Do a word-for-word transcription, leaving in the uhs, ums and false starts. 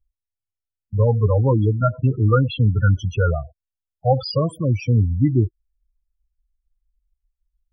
Dobrowo jednak nie uległ się dręczyciela. Otrząsnął się z widów